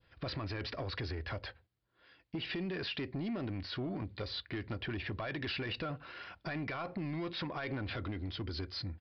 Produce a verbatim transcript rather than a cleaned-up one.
was man selbst ausgesät hat. Ich finde, es steht niemandem zu, und das gilt natürlich für beide Geschlechter, einen Garten nur zum eigenen Vergnügen zu besitzen.